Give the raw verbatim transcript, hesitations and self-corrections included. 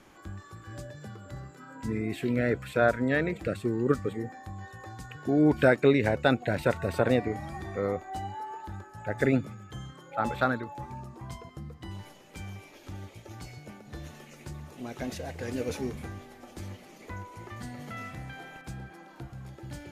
Di sungai besarnya ini sudah surut bosku. Udah kelihatan dasar-dasarnya tuh. Tuh. Udah kering sampai sana tuh. Makan seadanya bosku.